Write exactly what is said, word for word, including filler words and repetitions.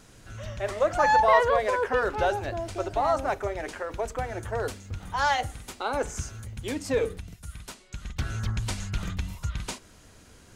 And it looks like the ball's going in a curve, doesn't it? But the ball's not going in a curve. What's going in a curve? Us. Us. You two.